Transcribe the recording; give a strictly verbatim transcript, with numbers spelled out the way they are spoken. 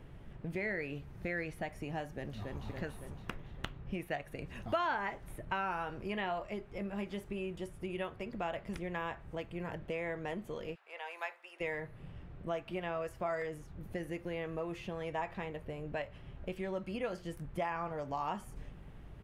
very, very sexy husband because he's sexy. But, um, you know, it, it might just be just you don't think about it because you're not, like, you're not there mentally. You know, you might be there, like, you know, as far as physically and emotionally, that kind of thing. But if your libido is just down or lost,